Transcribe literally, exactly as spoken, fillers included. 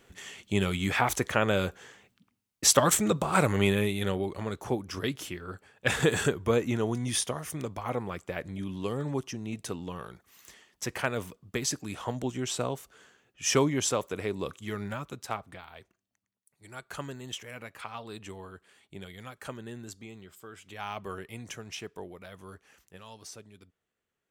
You know, you have to kind of start from the bottom. I mean, you know, I'm going to quote Drake here, but, you know, when you start from the bottom like that and you learn what you need to learn to kind of basically humble yourself, show yourself that, hey, look, you're not the top guy. You're not coming in straight out of college, or, you know, you're not coming in this being your first job or internship or whatever, and all of a sudden you're the